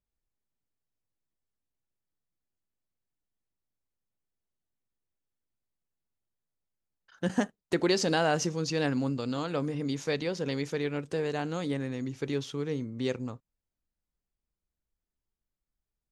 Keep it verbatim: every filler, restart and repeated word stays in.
Te curioso nada, así funciona el mundo, ¿no? Los hemisferios, el hemisferio norte verano y en el hemisferio sur invierno.